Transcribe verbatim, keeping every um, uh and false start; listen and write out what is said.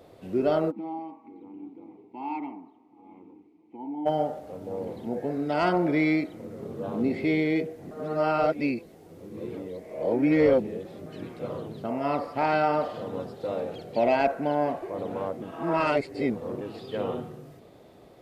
दुरंतो पारम तमो मुकुंदांग्री निषेधादि अव्यय समास्थाय परात्मा